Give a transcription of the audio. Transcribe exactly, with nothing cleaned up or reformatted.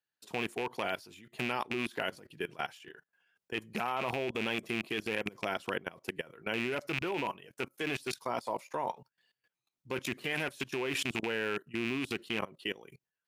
twenty-four classes. You cannot lose guys like you did last year. They've got to hold the nineteen kids they have in the class right now together. Now, you have to build on it. You have to finish this class off strong. But you can't have situations where you lose a Keon Keeley